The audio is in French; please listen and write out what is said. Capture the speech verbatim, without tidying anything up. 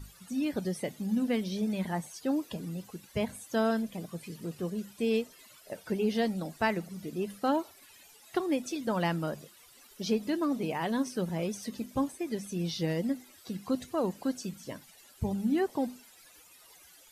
dire de cette nouvelle génération qu'elle n'écoute personne, qu'elle refuse l'autorité, que les jeunes n'ont pas le goût de l'effort. Qu'en est-il dans la mode? J'ai demandé à Alain Soreille ce qu'il pensait de ces jeunes qu'il côtoie au quotidien, pour mieux comprendre